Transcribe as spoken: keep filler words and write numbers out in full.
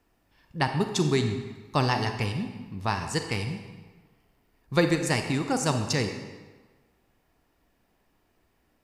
Đạt mức trung bình, còn lại là kém và rất kém. Vậy việc giải cứu các dòng chảy